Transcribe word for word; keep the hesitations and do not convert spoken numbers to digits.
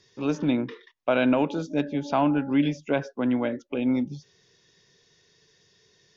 listening, but I noticed that you sounded really stressed when you were explaining this.